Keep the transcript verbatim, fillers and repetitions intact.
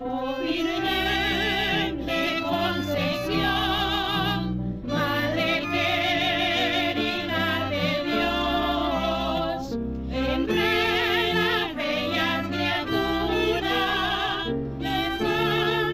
Oh Virgen de Concepción, Madre querida de Dios, entre las bellas criaturas